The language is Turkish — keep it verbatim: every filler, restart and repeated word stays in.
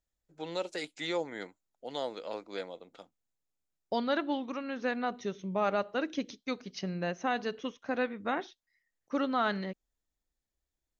Bunları da ekliyor muyum? Onu al- algılayamadım tam. Onları bulgurun üzerine atıyorsun. Baharatları, kekik yok içinde. Sadece tuz, karabiber, kuru nane.